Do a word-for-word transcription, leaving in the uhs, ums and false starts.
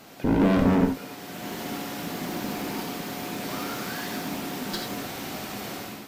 through